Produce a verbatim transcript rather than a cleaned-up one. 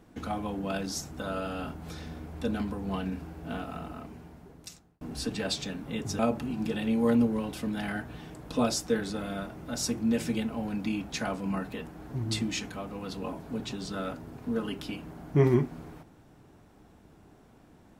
Chicago was the the number one uh, suggestion. It's up. You can get anywhere in the world from there. Plus, there's a, a significant O and D travel market mm-hmm. to Chicago as well, which is uh, really key. Mm-hmm.